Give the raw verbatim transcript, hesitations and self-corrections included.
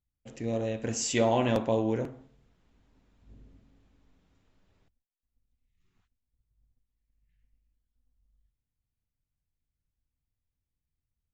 particolare pressione o paura?